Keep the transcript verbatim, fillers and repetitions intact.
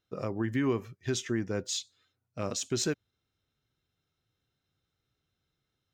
a review of history that's uh, specific.